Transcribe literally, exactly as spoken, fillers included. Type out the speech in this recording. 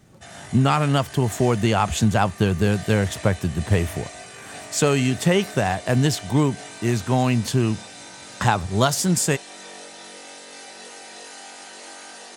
not enough to afford the options out there they're, they're expected to pay for. So you take that, and this group is going to have less than say